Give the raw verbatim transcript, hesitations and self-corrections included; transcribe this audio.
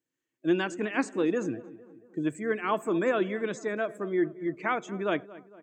And then that's going to escalate, isn't it? Because if you're an alpha male, you're going to stand up from your, your couch and be like,